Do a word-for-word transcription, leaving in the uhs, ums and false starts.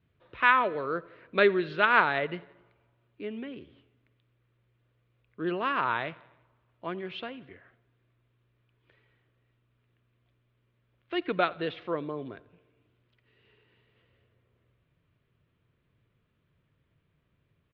power may reside in me. Rely on your Savior. Think about this for a moment.